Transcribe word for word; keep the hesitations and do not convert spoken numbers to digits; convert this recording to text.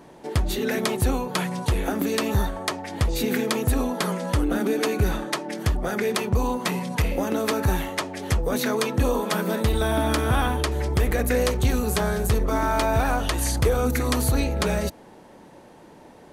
She like me too, I'm feeling her. She feel me too, my baby girl, my baby boo, one of a kind. What shall we do, my vanilla? Make her take you Zanzibar. Girl too sweet like